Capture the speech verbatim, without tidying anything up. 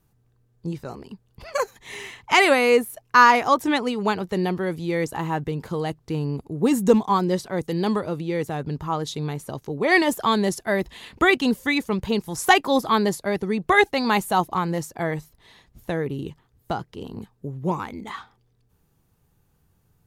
You feel me? Anyways, I ultimately went with the number of years I have been collecting wisdom on this earth, the number of years I've been polishing my self-awareness on this earth, breaking free from painful cycles on this earth, rebirthing myself on this earth. thirty fucking one.